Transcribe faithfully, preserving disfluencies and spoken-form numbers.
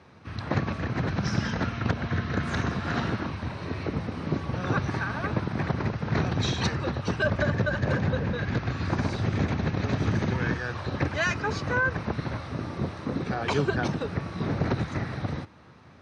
Yeah, of course you can. Car, you can.